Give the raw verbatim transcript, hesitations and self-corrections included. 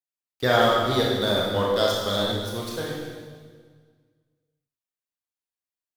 کیا آپ بھی اپنا پوڈ کاسٹ بنانے کی سوچ رہے ہیں؟